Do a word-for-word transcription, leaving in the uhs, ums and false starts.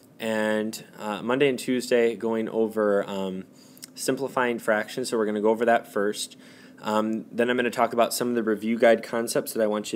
and uh, Monday and Tuesday going over um, simplifying fractions, so we're going to go over that first. Um, then I'm going to talk about some of the review guide concepts that I want you